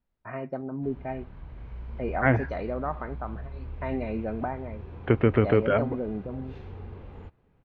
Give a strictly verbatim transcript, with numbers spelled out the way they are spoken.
hai trăm năm mươi cây thì ông sẽ À, chạy đâu đó khoảng tầm hai hai ngày gần ba ngày, từ từ từ từ chạy ở từ trong ông rừng trong.